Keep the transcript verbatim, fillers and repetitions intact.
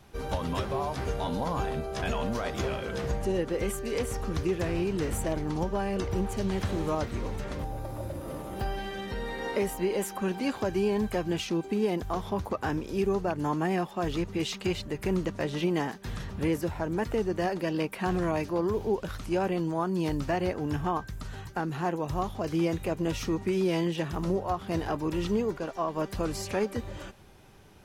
On mobile, online and on radio. ده به اس بی اس کردی رایی لسر موبایل، اینترنت و رادیو. اس بی اس کردی خودین که نشوپی این آخا که ام ایرو برنامه خواجه پیشکش دکن دپجرینه. ریز و حرمت داده گله کامرای گل و اختیار موانین بر اونها. ام هر وها خودین که نشوپی این جهمو آخین ابوریجنی و گر آوا تولستریت